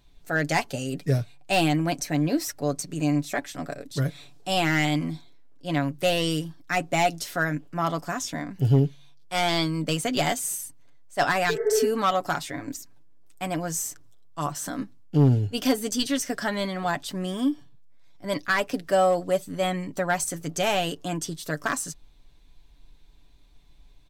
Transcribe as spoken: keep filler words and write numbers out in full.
for a decade yeah. and went to a new school to be the instructional coach. Right. And, you know, they, I begged for a model classroom mm-hmm. and they said yes. So I got two model classrooms and it was awesome mm. because the teachers could come in and watch me and then I could go with them the rest of the day and teach their classes.